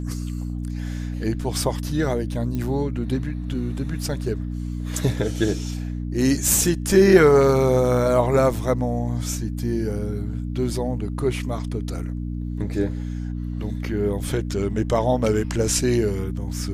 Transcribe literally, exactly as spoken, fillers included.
et pour sortir avec un niveau de début de, début de cinquième. Ok. Et c'était, euh, alors là vraiment, c'était euh, deux ans de cauchemar total. Ok. Donc euh, en fait, euh, mes parents m'avaient placé euh, dans ce